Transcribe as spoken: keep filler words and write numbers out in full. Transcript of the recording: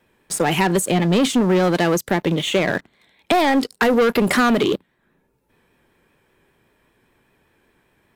So I have this animation reel that I was prepping to share. And I work in comedy.